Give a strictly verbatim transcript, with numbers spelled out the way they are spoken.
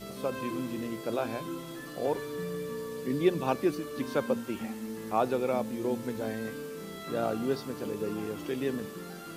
प्रसाद जीवन जीने की कला है और इंडियन भारतीय चिकित्सा पद्धति है। आज अगर आप यूरोप में जाएं या यूएस में चले जाइए, ऑस्ट्रेलिया में